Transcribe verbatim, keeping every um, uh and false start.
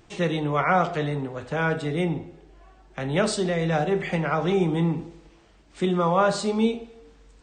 مشتر وعاقل وتاجر أن يصل إلى ربح عظيم في المواسم